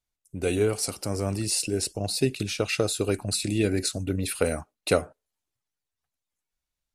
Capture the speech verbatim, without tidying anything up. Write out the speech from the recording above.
D'ailleurs, certains indices laissent penser qu'il chercha à se réconcilier avec son demi-frère, Ca.